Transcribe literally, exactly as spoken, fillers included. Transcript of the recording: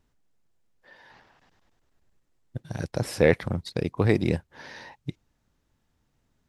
Ah, tá certo, mano. Isso aí correria.